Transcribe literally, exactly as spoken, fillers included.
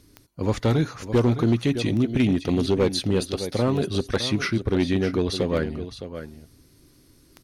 Во-вторых, в Первом комитете не принято называть с места страны, запросившие проведение голосования.